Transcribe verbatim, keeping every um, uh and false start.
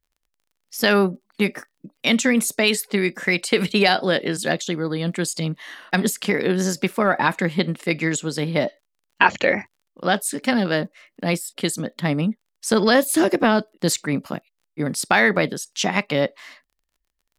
So you're entering space through a creativity outlet is actually really interesting. I'm just curious, was this before or after Hidden Figures was a hit? After. Well, that's kind of a nice kismet timing. So let's talk about the screenplay. You're inspired by this jacket.